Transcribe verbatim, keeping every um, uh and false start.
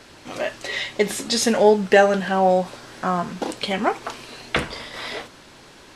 of it. It's just an old Bell and Howell um, camera.